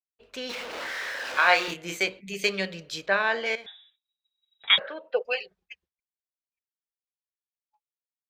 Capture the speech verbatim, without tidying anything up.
Ti hai dise disegno digitale? Tutto quel